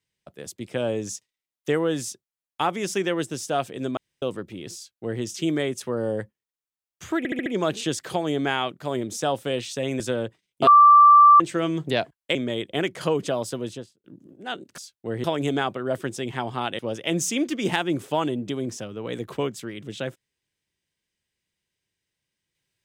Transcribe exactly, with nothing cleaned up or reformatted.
about this because there was obviously there was the stuff in the Mike Silver piece where his teammates were pretty, pretty much just calling him out, calling him selfish, saying there's a you know, tantrum. Yeah. A mate and a coach also was just not where he's calling him out, but referencing how hot it was and seemed to be having fun in doing so, the way the quotes read, which I